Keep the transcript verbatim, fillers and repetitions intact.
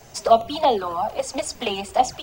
of penal law is misplaced as